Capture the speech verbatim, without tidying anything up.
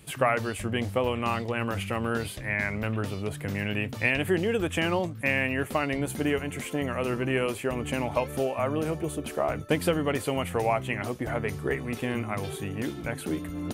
subscribers for being fellow non-glamorous drummers and members of this community. And if you're new to the channel and you're finding this video interesting or other videos here on the channel helpful, I really hope you'll subscribe. Thanks everybody so much for watching. I hope you have a great weekend. I will see you next week.